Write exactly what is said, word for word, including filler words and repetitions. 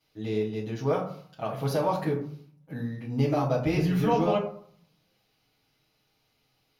les les deux joueurs. Alors il faut savoir que l Neymar, Mbappé, C'est c'est du deux flan pour joueurs